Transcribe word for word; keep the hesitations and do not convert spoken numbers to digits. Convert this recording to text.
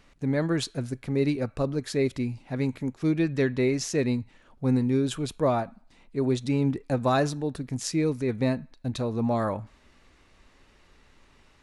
The members of the Committee of Public Safety, having concluded their day's sitting when the news was brought, it was deemed advisable to conceal the event until the morrow.